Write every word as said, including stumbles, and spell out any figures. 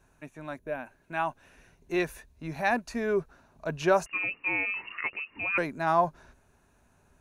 anything like that. Now, if you had to adjust right now,